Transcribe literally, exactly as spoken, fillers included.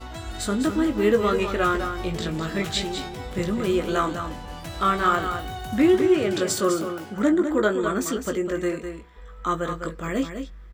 சொந்தமாய் வீடு வாங்குகிறான் என்ற மகிழ்ச்சி பெருமை எல்லாம். ஆனால் வீடு என்ற சொல் உடனுக்குடன் மனசில் பதிந்தது அவருக்கு பழைய